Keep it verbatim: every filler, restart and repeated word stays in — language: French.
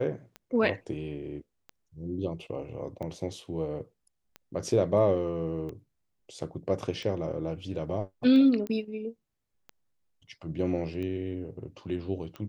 Ouais. Ouais. Genre, t'es bien, tu vois, genre, dans le sens où, euh, bah, tu sais, là-bas, euh, ça coûte pas très cher la, la vie là-bas. Hmm, oui, oui. Tu peux bien manger euh, tous les jours et tout.